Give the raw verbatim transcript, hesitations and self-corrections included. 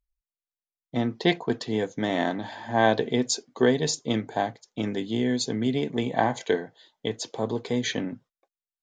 Antiquity of Man had its greatest impact in the years immediately after its publication.